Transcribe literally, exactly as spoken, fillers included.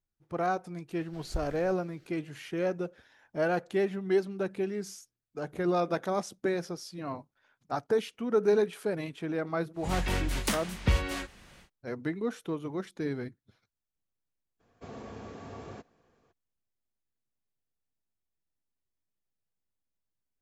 prato, nem queijo mussarela, nem queijo cheddar. Era queijo mesmo daqueles, daquela, daquelas peças assim, ó. A textura dele é diferente, ele é mais borrachudo, sabe? É bem gostoso, eu gostei, velho.